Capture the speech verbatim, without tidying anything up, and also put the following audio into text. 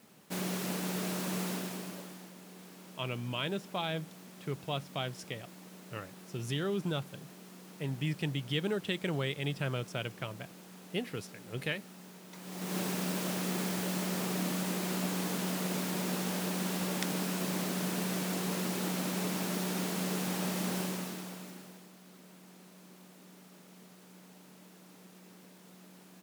On a minus five to a plus five scale. All right, so zero is nothing. And these can be given or taken away anytime outside of combat. Interesting, okay.